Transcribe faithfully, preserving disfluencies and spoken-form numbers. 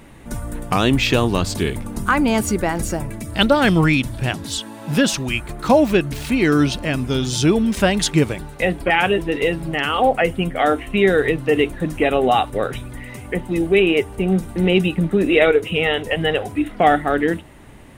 I'm Shel Lustig. I'm Nancy Benson. And I'm Reed Pence. This week, COVID fears and the Zoom Thanksgiving. As bad as it is now, I think our fear is that it could get a lot worse. If we wait, things may be completely out of hand, and then it will be far harder.